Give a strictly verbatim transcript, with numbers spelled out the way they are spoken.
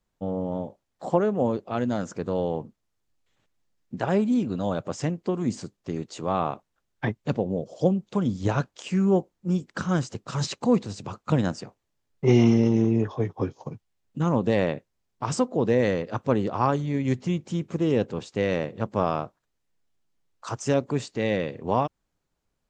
もうこれもあれなんですけど、大リーグのやっぱセントルイスっていう地は、はい。やっぱもう本当に野球をに関して賢い人たちばっかりなんですよ。ええ、はいはいはい。なので、あそこで、やっぱりああいうユーティリティプレイヤーとして、やっぱ活躍して、ワール